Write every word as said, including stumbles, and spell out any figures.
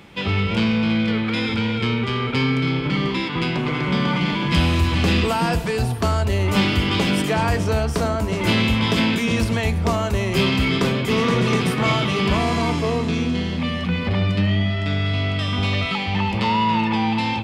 Life is funny, skies are sunny, bees make honey, who needs money? Monopoly.